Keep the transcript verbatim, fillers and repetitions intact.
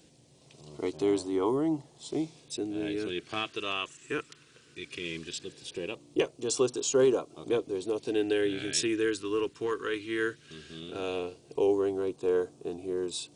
Right there's the O-ring. See? It's in the... Right, uh, so you popped it off. Yep. It came, just lift it straight up? Yep, just lift it straight up. Okay. Yep, there's nothing in there. You All can right. see there's the little port right here. Mm-hmm. uh, O-ring right there. And here's